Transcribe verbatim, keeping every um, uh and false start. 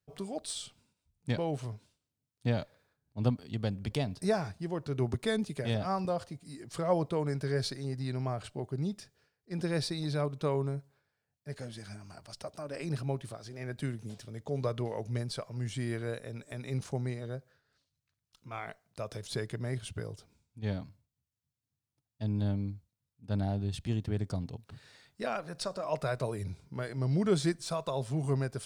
op de rots ja. boven. Ja, want dan, je bent bekend. Ja, je wordt erdoor bekend, je krijgt ja. aandacht. Je, vrouwen tonen interesse in je die je normaal gesproken niet interesse in je zouden tonen. En dan kan je zeggen, nou, maar was dat nou de enige motivatie? Nee, natuurlijk niet. Want ik kon daardoor ook mensen amuseren en, en informeren. Maar dat heeft zeker meegespeeld. Ja. En um, daarna de spirituele kant op. Ja, het zat er altijd al in. M- mijn moeder zit, zat al vroeger met de